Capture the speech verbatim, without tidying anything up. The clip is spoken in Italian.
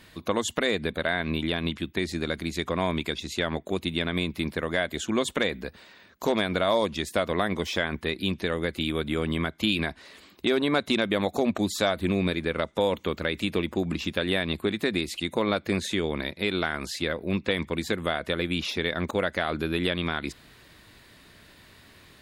Lo spread, per anni, gli anni più tesi della crisi economica, ci siamo quotidianamente interrogati sullo spread. Come andrà oggi è stato l'angosciante interrogativo di ogni mattina. E ogni mattina abbiamo compulsato i numeri del rapporto tra i titoli pubblici italiani e quelli tedeschi con l'attenzione e l'ansia, un tempo riservate alle viscere ancora calde degli animali.